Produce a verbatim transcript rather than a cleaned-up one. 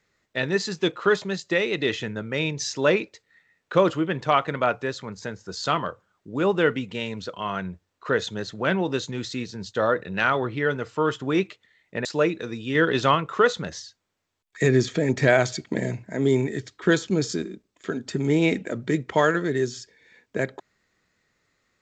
And this is the Christmas Day edition, the main slate. Coach, we've been talking about this one since the summer. Will there be games on Christmas? When will this new season start? And now we're here in the first week, and the slate of the year is on Christmas. It is fantastic, man. I mean, it's Christmas. For, to me, a big part of it is that